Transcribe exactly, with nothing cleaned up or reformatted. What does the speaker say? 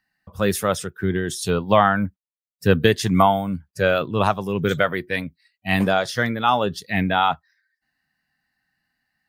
a place for us recruiters to learn, to bitch and moan, to little, have a little bit of everything, and uh, sharing the knowledge. And uh,